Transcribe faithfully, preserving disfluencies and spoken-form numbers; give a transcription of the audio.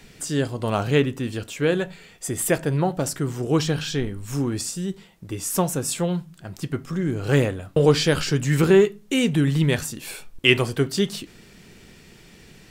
Dans la réalité virtuelle, c'est certainement parce que vous recherchez, vous aussi, des sensations un petit peu plus réelles. On recherche du vrai et de l'immersif. Et dans cette optique,